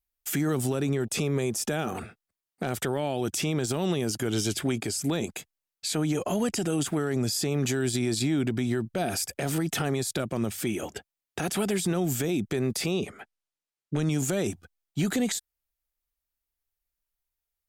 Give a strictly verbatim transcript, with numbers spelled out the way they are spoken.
Fear of letting your teammates down. After all, a team is only as good as its weakest link, so you owe it to those wearing the same jersey as you to be your best every time you step on the field. That's why there's no vape in team. When you vape, you can experience